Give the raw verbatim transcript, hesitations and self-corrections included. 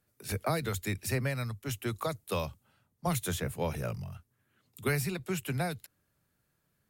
se aidosti, se ei meinannut pystyä katsoa MasterChef-ohjelmaa. Kun ei sille pysty näyttämään.